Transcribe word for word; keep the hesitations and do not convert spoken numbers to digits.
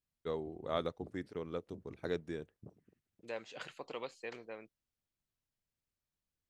او قاعد على الكمبيوتر واللابتوب والحاجات دي يعني. ده مش اخر فتره بس يا ابني، ده من